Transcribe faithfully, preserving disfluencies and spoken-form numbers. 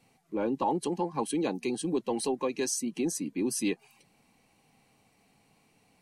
兩黨總統候選人競選活動數據嘅事件時表示，